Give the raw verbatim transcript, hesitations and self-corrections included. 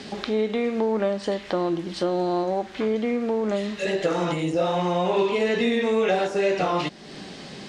Au pied du moulin, c'est en disant, au pied du moulin, c'est en disant, au pied du moulin, c'est en disant.